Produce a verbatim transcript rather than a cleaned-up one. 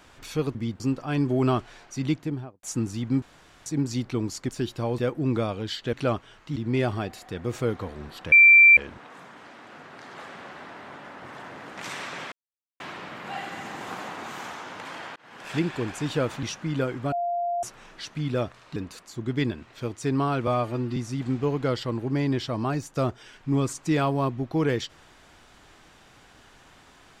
viertausend Einwohner. Sie liegt im Herzen Siebenbürgens im Siedlungsgebiet der Ungarisch-Städtler, die die Mehrheit der Bevölkerung stellen. Flink und sicher für die Spieler über Spieler sind zu gewinnen. vierzehn Mal waren die Siebenbürger schon rumänischer Meister, nur Steaua București